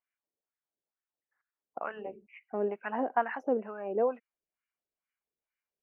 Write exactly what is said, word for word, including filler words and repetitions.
هاقول لِك، هاقول لِك على ح على حسب الهواية، لو ال